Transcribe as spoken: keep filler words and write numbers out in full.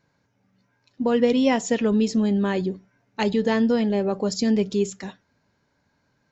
Volvería a hacer lo mismo en mayo, ayudando en la evacuación de Kiska.